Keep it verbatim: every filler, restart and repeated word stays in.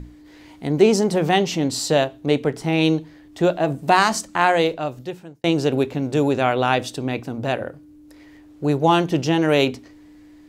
And these interventions uh, may pertain to a vast array of different things that we can do with our lives to make them better. We want to generate